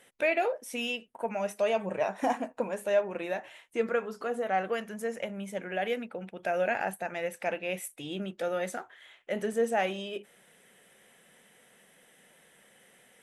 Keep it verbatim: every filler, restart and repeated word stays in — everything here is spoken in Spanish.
Pero sí, como estoy aburrida, como estoy aburrida, siempre busco hacer algo. Entonces, en mi celular y en mi computadora hasta me descargué Steam y todo eso. Entonces ahí